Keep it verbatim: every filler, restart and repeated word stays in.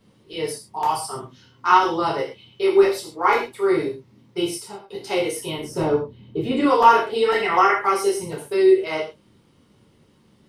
is awesome. I love it. It whips right through these tough potato skins. So if you do a lot of peeling and a lot of processing of food at